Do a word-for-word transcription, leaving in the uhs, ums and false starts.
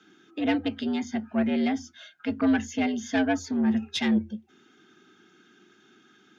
Eran pequeñas acuarelas que comercializaba su marchante.